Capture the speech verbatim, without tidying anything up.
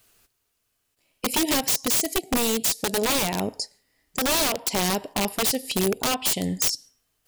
If you have specific needs for the layout, the Layout tab offers a few options.